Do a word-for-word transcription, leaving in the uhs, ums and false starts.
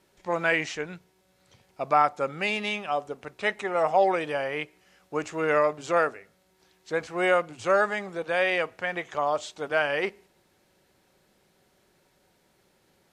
explanation about the meaning of the particular holy day which we are observing. Since we are observing the day of Pentecost today,